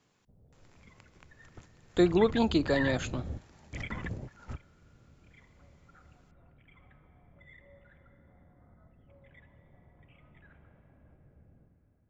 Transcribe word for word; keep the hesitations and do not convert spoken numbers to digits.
Ты глупенький, конечно.